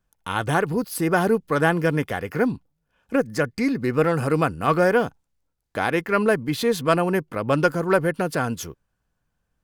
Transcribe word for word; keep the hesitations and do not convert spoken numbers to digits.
आधारभूत सेवाहरू प्रदान गर्ने कार्यक्रम र जटिल विवरणहरूमा नगएर कार्यक्रमलाई विशेष बनाउने प्रबन्धकहरूलाई भेट्न चाहन्छु।